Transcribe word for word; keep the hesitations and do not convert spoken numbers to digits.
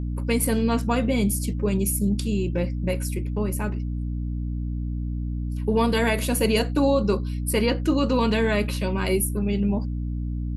Fico pensando nas boy bands, tipo N Sync e Back- Backstreet Boys, sabe? O One Direction seria tudo. Seria tudo One Direction, mas o menino morreu.